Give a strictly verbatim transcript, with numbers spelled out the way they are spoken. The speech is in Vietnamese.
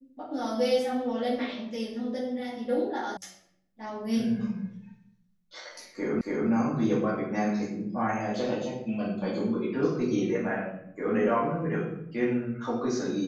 Bất ngờ ghê, xong rồi lên mạng tìm thông tin ra thì đúng là ở đầu ghê. Ừ. kiểu kiểu nó bây giờ qua Việt Nam thì cũng oai ha, chắc là chắc mình phải chuẩn bị trước cái gì để mà kiểu để đón nó mới được, chứ không có sự